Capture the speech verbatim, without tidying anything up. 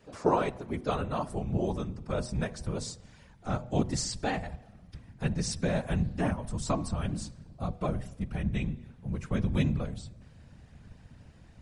pride that we've done enough or more than the person next to us, uh, or despair, and despair and doubt, or sometimes uh, both, depending on which way the wind blows.